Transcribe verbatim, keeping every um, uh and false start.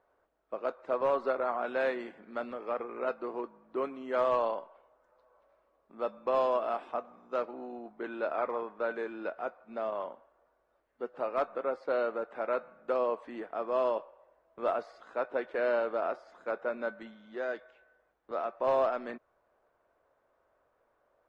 فقد تواضع علیه من غرده الدنیا و باع حظه بالارذل الادنی و تغدرس و تردى فی هواه و اسخطک و اسخط نبیک و اطاع من